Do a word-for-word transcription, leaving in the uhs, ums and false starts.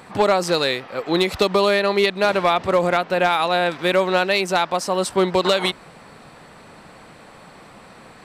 porazili. U nich to bylo jenom jedna dva prohra teda, ale vyrovnaný zápas alespoň podle